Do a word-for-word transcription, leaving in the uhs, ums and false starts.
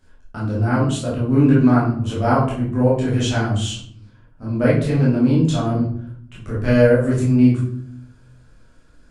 and announced that a wounded man was about to be brought to his house, and begged him in the meantime to prepare everything needful